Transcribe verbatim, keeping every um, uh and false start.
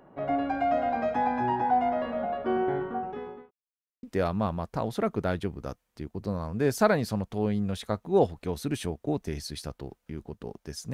ではまあまたおそらく大丈夫だっていうことなので、さらにその党員の資格を補強する証拠を提出したということですね。